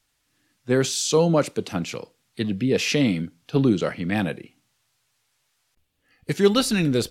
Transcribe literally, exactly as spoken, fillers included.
There's so much potential, it'd be a shame to lose our humanity. If you're listening to this